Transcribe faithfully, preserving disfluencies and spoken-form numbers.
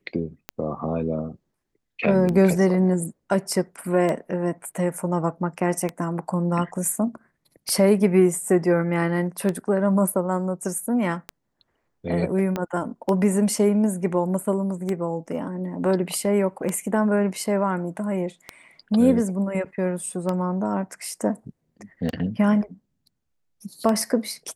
Daha hala Ee, kendimi kasar. Gözleriniz açıp ve evet telefona bakmak gerçekten bu konuda haklısın. Şey gibi hissediyorum yani hani çocuklara masal anlatırsın ya e, Evet. uyumadan. O bizim şeyimiz gibi o masalımız gibi oldu yani. Böyle bir şey yok. Eskiden böyle bir şey var mıydı? Hayır. Niye Evet. biz bunu yapıyoruz şu zamanda? Artık işte Hı hı. yani başka bir şey,